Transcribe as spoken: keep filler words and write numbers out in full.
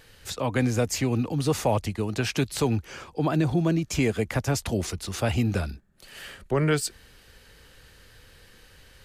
Organisationen um sofortige Unterstützung, um eine humanitäre Katastrophe zu verhindern. Bundes